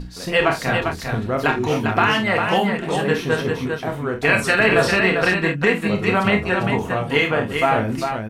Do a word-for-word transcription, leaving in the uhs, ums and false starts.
è vacante. La compagna è complice del perseguitore. Grazie a lei la serie prende definitivamente la meta. Eva infatti